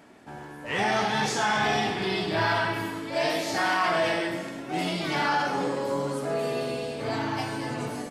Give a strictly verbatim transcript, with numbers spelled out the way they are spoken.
Eu deixarei brilhar, deixarei minha luz brilhar.